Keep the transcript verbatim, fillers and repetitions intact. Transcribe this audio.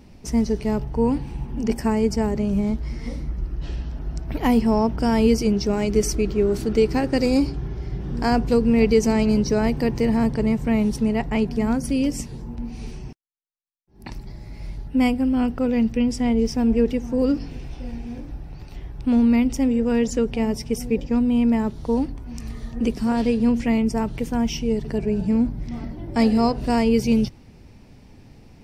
हैं जो कि आपको दिखाए जा रहे हैं। I hope guys enjoy this video. सो देखा करें आप लोग मेरे डिज़ाइन एंजॉय करते रहा करें फ्रेंड्स। मेरा ideas is mega Markle and Prince Harry some beautiful moments and viewers जो कि आज की इस वीडियो में मैं आपको दिखा रही हूँ फ्रेंड्स, आपके साथ शेयर कर रही हूँ। I hope guys